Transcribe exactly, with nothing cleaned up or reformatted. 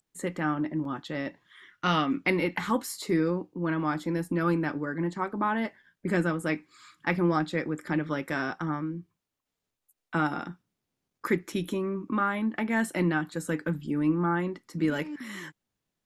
sit down and watch it. Um, and it helps too when I'm watching this, knowing that we're going to talk about it, because I was like, I can watch it with kind of like a, um, uh, critiquing mind, I guess, and not just like a viewing mind to be like,